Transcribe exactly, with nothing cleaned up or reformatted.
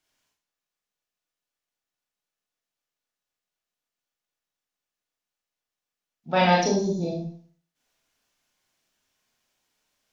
Buenas noches, sí, sí.